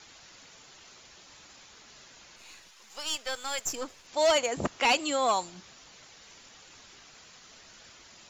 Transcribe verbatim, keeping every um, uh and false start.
Выйду ночью в поле с конем.